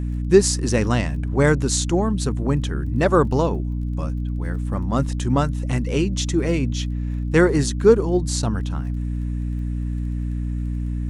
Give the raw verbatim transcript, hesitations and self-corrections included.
This is a land where the storms of winter never blow, but where from month to month and age to age, there is good old summertime.